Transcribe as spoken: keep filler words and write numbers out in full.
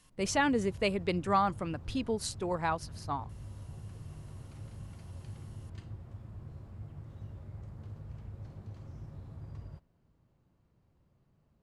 They sound as if they had been drawn from the people's storehouse of song.